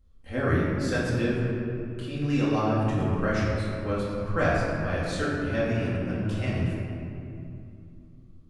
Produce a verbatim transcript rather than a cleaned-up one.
Harry, sensitive, keenly alive to impressions, was oppressed by a certain heavy and uncanny